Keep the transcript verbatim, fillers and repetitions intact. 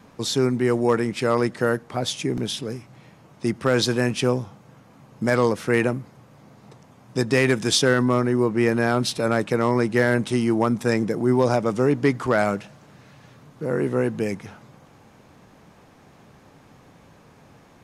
We'll soon be awarding Charlie Kirk posthumously the Presidential Medal of Freedom. The date of the ceremony will be announced, and I can only guarantee you one thing, that we will have a very big crowd, very, very big.